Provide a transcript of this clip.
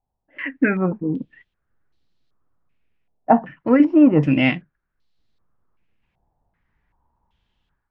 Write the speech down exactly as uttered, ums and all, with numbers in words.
そうそうそう。あ、美味しいですね。